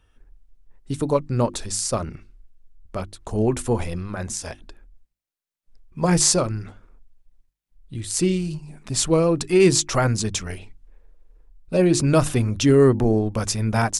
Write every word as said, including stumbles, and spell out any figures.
He forgot not his son, but called for him and said, "My son, you see, this world is transitory. There is nothing durable but in that